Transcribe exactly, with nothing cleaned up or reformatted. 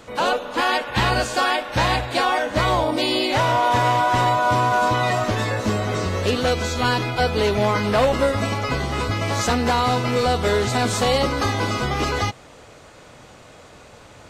Uptight, out of sight, backyard Romeo. He looks like ugly, worn over. Some dog lovers have said